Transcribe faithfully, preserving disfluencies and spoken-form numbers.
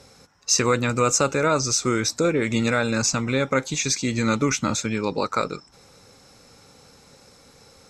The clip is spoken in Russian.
Сегодня в двадцатый раз за свою историю Генеральная Ассамблея практически единодушно осудила блокаду.